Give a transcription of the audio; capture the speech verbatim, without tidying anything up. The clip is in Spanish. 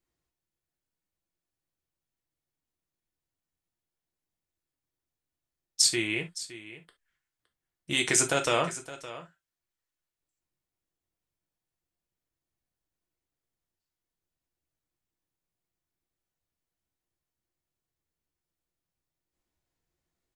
Sí. ¿Y de qué se trataba?